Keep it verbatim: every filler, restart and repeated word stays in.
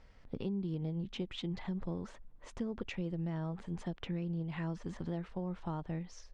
The Indian and Egyptian temples still betray the mounds and subterranean houses of their forefathers.